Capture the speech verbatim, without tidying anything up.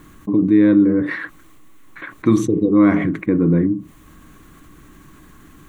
دي اللي تبسط الواحد كده دايما.